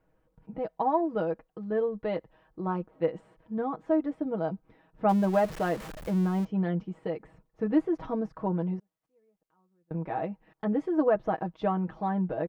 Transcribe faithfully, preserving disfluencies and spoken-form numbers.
They all look a little bit like this, not so dissimilar from the websites in nineteen ninety-six. So this is Thomas Corman, who's a serious algorithm guy, and this is a website of John Kleinberg,